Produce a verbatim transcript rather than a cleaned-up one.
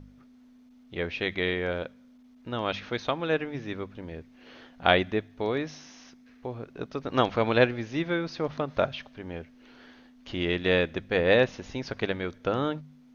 E aí eu cheguei a. Não, acho que foi só a Mulher Invisível primeiro. Aí depois. Porra, eu tô. Não, foi a Mulher Invisível e o Senhor Fantástico primeiro. Que ele é D P S, assim, só que ele é meio tanque.